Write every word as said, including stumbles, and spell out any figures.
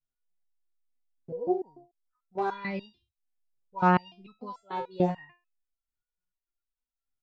โอ้ why why ยูโกสลาเวียค่ะ